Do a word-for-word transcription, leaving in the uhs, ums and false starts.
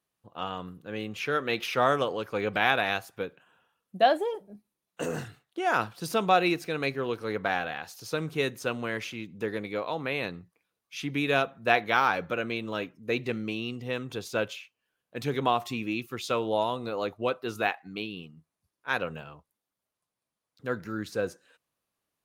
Um, I mean, sure, it makes Charlotte look like a badass, but does it? Yeah, to somebody, it's going to make her look like a badass. To some kid somewhere, she they're going to go, "Oh man, she beat up that guy." But I mean, like, they demeaned him to such and took him off T V for so long that, like, what does that mean? I don't know. Nerd Guru says,